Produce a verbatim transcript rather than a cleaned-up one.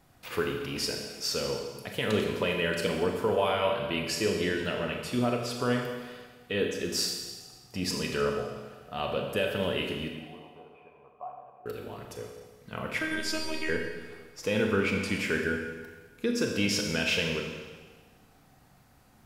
pretty decent. So I can't really complain there. It's going to work for a while, and being steel gears, not running too hot of a spring, it, it's decently durable. Uh, but definitely it could use if you really wanted to. Now our trigger is simple here. Standard version two trigger. Gets a decent meshing with